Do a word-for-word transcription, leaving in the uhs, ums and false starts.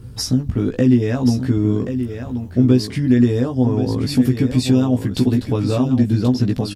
simple L et R, donc, euh, L et R, donc on bascule L et R, on bascule si on fait que appuyer sur R on fait le tour des trois armes, des deux armes ça dépend.